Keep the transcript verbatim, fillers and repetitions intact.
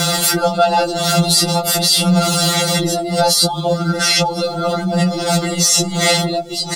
Je suis un malade, c'est ma passion. Les années passant dans le champ de l'homme, la blessée, la vie.